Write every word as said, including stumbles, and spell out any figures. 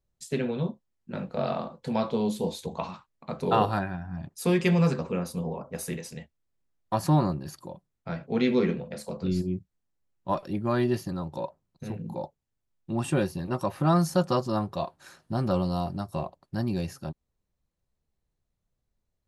してるもの、なんかトマトソースとか、ああ、と、はいはいはい。そういう系もなぜかフランスの方が安いですね。あ、そうなんですか。はい。オリーブオイルも安かったです。ええ。あ、意外ですね。なんか、うん。そっか。面白いですね。なんかフランスだと、あとなんか、なんだろうな、なんか、何がいいですかね。